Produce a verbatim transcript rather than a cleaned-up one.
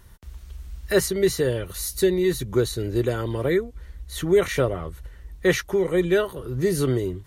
Asmi sɛiɣ setta n yiseggasen di leɛmer-iw, swiɣ ccrab, acku ɣilleɣ d iẓmi.